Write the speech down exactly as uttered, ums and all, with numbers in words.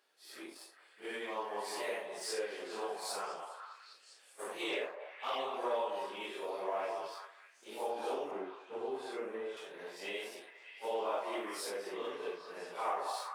Sweet, moving on once again in search of north sound. From here, Alan broadened his musical horizons. He formed his own group, the Moses Revelation, in nineteen eighty, followed by a few research in London and in Paris.